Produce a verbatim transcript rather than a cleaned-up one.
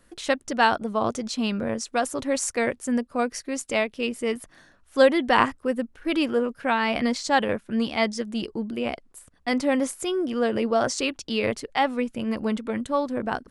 tripped about the vaulted chambers, rustled her skirts in the corkscrew staircases, flirted back with a pretty little cry and a shudder from the edge of the oubliettes, and turned a singularly well-shaped ear to everything that Winterbourne told her about